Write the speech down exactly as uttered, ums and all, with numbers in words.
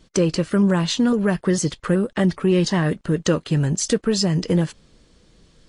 data from Rational Requisite Pro and create output documents to present in a